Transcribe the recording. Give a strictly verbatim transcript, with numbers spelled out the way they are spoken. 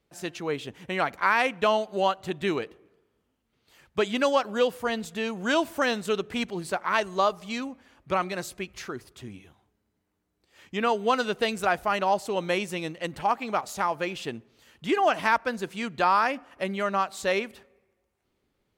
situation. And you're like, I don't want to do it. But you know what real friends do? Real friends are the people who say, I love you, but I'm going to speak truth to you. You know, one of the things that I find also amazing in, in talking about salvation, do you know what happens if you die and you're not saved?